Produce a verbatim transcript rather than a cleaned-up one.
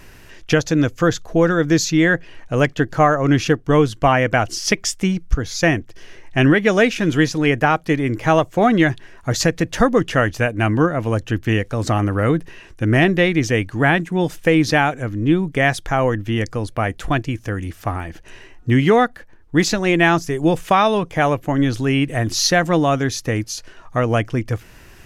Just in the first quarter of this year, electric car ownership rose by about sixty percent. And regulations recently adopted in California are set to turbocharge that number of electric vehicles on the road. The mandate is a gradual phase-out of new gas-powered vehicles by twenty thirty-five. New York recently announced it will follow California's lead, and several other states are likely to